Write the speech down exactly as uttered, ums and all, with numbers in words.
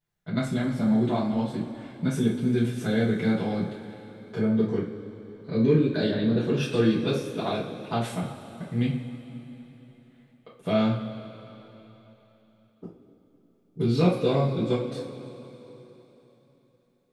الناس اللي هي مثلا موجودة على النواصي، الناس اللي بتنزل في السيارة كده تقعد، الكلام ده كله. دول يعني ما دخلوش طريق بس على حافة، فاهمني؟ ف بالظبط اه بالظبط.